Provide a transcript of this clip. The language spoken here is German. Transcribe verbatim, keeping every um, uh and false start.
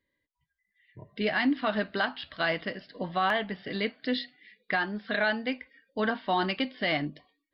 Die einfache Blattspreite ist oval bis elliptisch, ganzrandig oder vorne gezähnt.